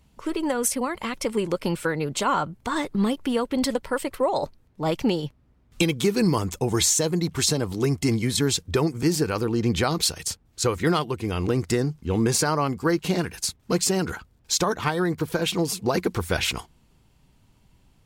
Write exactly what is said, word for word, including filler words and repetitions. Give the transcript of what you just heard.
including those who aren't actively looking for a new job, but might be open to the perfect role, like me. In a given month, over seventy percent of LinkedIn users don't visit other leading job sites. So if you're not looking on LinkedIn, you'll miss out on great candidates like Sandra. Start hiring professionals like a professional.